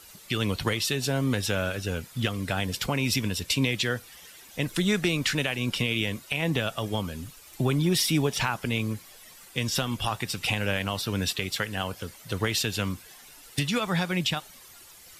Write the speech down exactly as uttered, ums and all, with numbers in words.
dealing with racism as a as a young guy in his twenties, even as a teenager. And for you being Trinidadian Canadian and a, a woman, when you see what's happening in some pockets of Canada and also in the States right now with the, the racism, did you ever have any challenge?